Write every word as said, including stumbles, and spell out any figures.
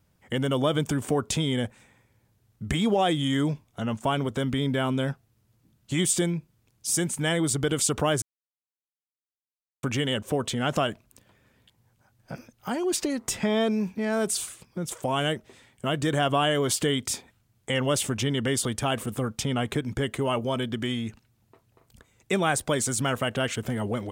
And then eleven through fourteen, B Y U, and I'm fine with them being down there. Houston, Cincinnati was a bit of a surprise. Virginia at fourteen. I thought Iowa State at ten. Yeah, that's that's fine. I, you know, I did have Iowa State and West Virginia basically tied for thirteen. I couldn't pick who I wanted to be in last place. As a matter of fact, I actually think I went with